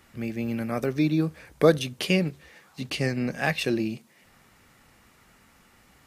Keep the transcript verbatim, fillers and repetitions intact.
maybe in another video, but you can you can actually